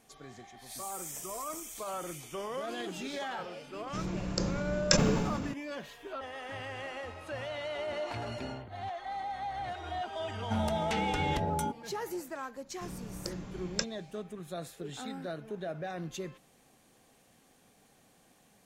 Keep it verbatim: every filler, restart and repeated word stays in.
Pardon, pardon. Regia. Pardon. Abini lascia. Ce-a zis, dragă, ce-a zis? Pentru mine totul s-a sfârșit, ah. dar tu de-abia începi.